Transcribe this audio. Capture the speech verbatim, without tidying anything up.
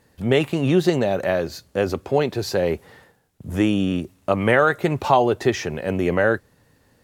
Making, using that as, as a point to say the American politician and the American